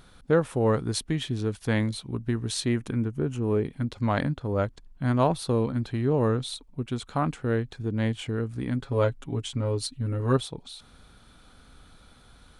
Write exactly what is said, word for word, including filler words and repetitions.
Therefore, the species of things would be received individually into my intellect, and also into yours, which is contrary to the nature of the intellect which knows universals.